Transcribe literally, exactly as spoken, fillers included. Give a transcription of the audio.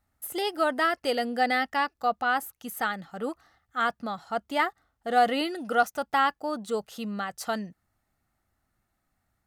यसले गर्दा तेलङ्गानाका कपास किसानहरू आत्महत्या र ऋणग्रस्तताको जोखिममा छन्।